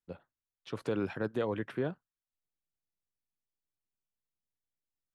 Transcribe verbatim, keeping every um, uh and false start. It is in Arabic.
ده شفت الحاجات دي او ليك فيها؟